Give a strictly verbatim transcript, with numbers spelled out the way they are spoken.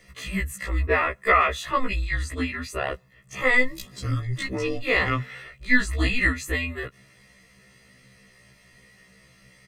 kids coming back. Gosh, how many years later, Seth? ten? ten, twelve, yeah. yeah. Years later saying that